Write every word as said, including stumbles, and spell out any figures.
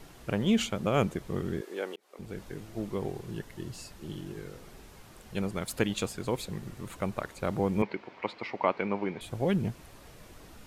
раніше, да, типу, я міг там зайти в Google якийсь і, я не знаю, в старі часи зовсім ВКонтакті, або, ну, типу, просто шукати новини сьогодні.